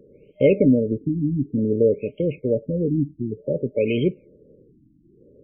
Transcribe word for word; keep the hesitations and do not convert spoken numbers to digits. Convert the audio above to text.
Поэтому объяснение не является то, что в основе римского статута лежит